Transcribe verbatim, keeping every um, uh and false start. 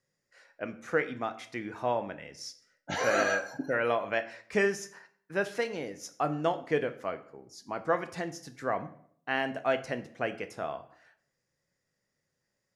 and pretty much do harmonies for, for a lot of it. Because the thing is, I'm not good at vocals. My brother tends to drum, and I tend to play guitar.